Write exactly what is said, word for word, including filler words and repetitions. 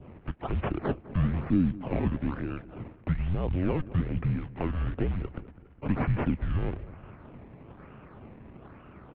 very proud of her hair, but did not like the idea of fighting her dad, but she said no.